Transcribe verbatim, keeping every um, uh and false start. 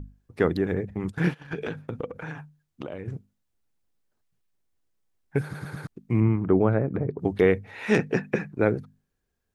kiểu như thế. Đấy. Ừ, đúng rồi đấy, đấy, ok. Dạ,